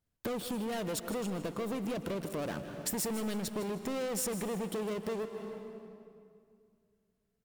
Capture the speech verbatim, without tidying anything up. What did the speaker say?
Το χιλιάδες κρούσματα COVID για πρώτη φορά. Στις Ηνωμένες Πολιτείες εγκρίθηκε για επί...